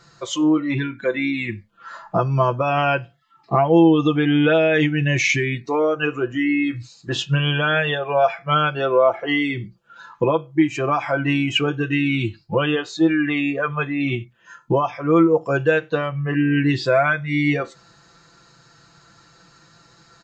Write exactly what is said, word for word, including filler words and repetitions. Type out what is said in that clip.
رسوله الكريم أما بعد أعوذ بالله من الشيطان الرجيم بسم الله الرحمن الرحيم رب اشرح لي صدري ويسر لي أمري واحلل عقدة من لساني